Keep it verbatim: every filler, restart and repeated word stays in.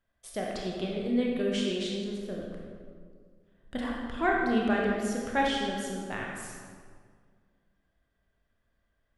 step taken in the negotiations with Philip, but partly by the suppression of some facts.